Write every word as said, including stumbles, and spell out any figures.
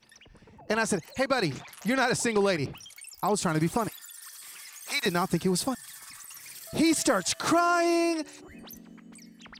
And I said, hey, buddy, you're not a single lady. I was trying to be funny. He did not think it was funny. He starts crying.